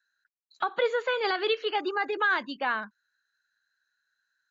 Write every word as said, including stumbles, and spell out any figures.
Ho preso sei nella verifica di matematica!